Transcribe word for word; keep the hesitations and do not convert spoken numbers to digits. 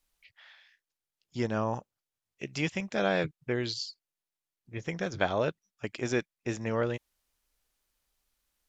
you know, do you think that I there's do you think that's valid? Like, is it is New Orleans?